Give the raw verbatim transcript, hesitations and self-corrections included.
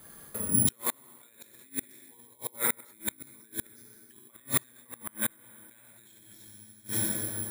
John allegedly exposed Orange citizens to punish them for minor transgressions.